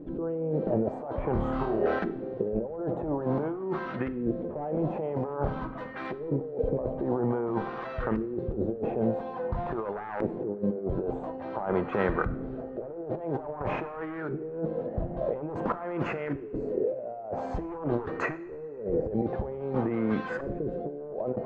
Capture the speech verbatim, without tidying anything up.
screen and the suction spool. In order to remove the priming chamber, four bolts must be removed from these positions to allow us to remove this priming chamber. One of the things I want to show you here, in this priming chamber is uh, sealed with two O-rings in between the suction spool